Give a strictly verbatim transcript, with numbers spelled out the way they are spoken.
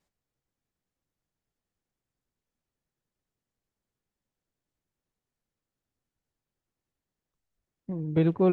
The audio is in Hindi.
बिल्कुल